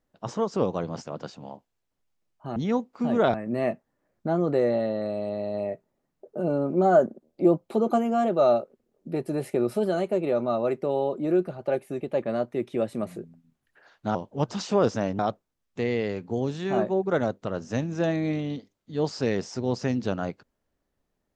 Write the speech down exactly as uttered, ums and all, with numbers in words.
あ、それはすごいわかりますね、私も。はい。におくはいぐらい。はいね。なので、うん、まあ、よっぽど金があれば別ですけど、そうじゃない限りは、まあ、割と緩く働き続けたいかなっていう気はします。うん、な私はですね、なってはい。ごじゅうごぐらいになったら全然余生過ごせんじゃないか